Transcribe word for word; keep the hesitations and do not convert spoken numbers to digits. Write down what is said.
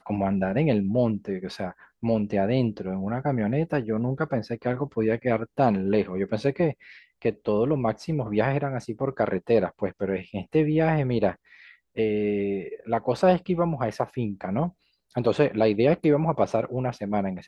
como andar en el monte, o sea, monte adentro, en una camioneta, yo nunca pensé que algo podía quedar tan lejos. Yo pensé que, que todos los máximos viajes eran así por carreteras, pues, pero en este viaje, mira, eh, la cosa es que íbamos a esa finca, ¿no? Entonces, la idea es que íbamos a pasar una semana en esa